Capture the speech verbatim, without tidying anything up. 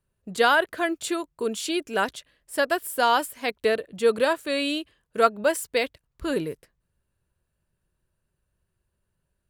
جھارکھنڈ چھُ کنشیت لچھ ستتھ ساس ہیکٹر جغرافیٲیی رۄقبَس پٮ۪ٹھ پھٔہلِتھ۔